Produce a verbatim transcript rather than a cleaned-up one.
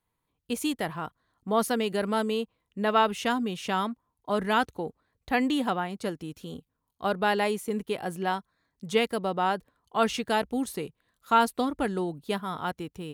اسی طرح موسم گرما میں نواب شاہ میں شام اور رات کو ٹھنڈی ہوائیں چلتی تھیں اور بالائی سندھ کے اضلاع جیکب آباد اور شکارپور سے خاص طور پر لوگ یہاں آتے تھے ۔